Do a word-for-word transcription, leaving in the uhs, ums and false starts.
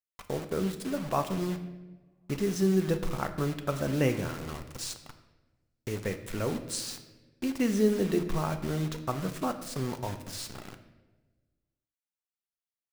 all goes to the bottom. It is in the department of the Lagan Orchestra. If it floats, it is in the department of the Flotsam Orchestra.